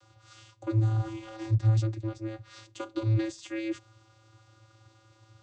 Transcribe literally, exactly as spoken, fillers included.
これも楽しんできますね。ちょっとミステリー